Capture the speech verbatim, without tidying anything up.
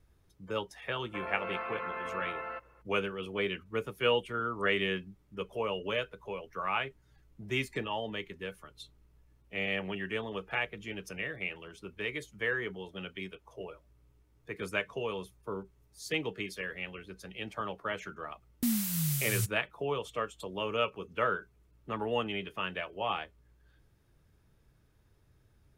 they'll tell you how the equipment was rated, whether it was weighted with a filter, rated the coil wet, the coil dry. These can all make a difference. And when you're dealing with package units and air handlers, the biggest variable is going to be the coil, because that coil is, for single piece air handlers, it's an internal pressure drop. And as that coil starts to load up with dirt, number one, you need to find out why.